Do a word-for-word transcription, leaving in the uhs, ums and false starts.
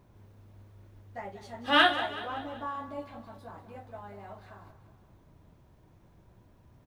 แต่ดิฉันมั่นใจว่าแม่บ้านได้ทำความสะอาดเรียบร้อยแล้วค่ะ